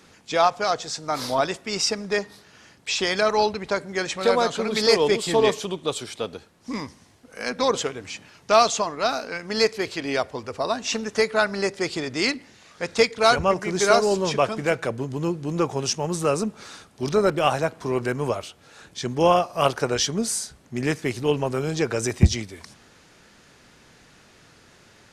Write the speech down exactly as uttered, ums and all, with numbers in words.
C H P açısından muhalif bir isimdi. Bir şeyler oldu, bir takım gelişmelerden sonra milletvekili. Sorosçulukla suçladı. Hmm. E, doğru söylemiş. Daha sonra e, milletvekili yapıldı falan. Şimdi tekrar milletvekili değil ve tekrar Kemal bir, Kılıçdaroğlu'nun çıkın... bak bir dakika bunu, bunu da konuşmamız lazım. Burada da bir ahlak problemi var. Şimdi bu arkadaşımız milletvekili olmadan önce gazeteciydi.